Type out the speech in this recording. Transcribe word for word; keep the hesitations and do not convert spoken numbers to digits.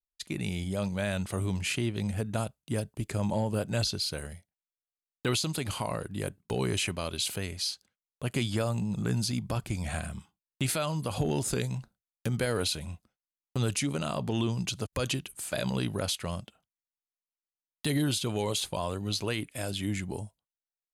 skinny young man for whom shaving had not yet become all that necessary. There was something hard yet boyish about his face, like a young Lindsay Buckingham. He found the whole thing embarrassing, from the juvenile balloon to the budget family restaurant. Digger's divorced father was late as usual.